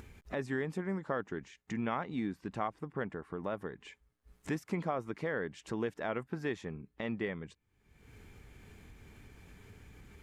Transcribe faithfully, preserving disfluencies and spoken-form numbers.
As you're inserting the cartridge, do not use the top of the printer for leverage. This can cause the carriage to lift out of position and damage.